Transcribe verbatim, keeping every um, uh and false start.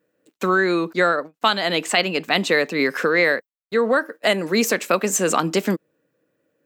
through your fun and exciting adventure through your career, your work and research focuses on different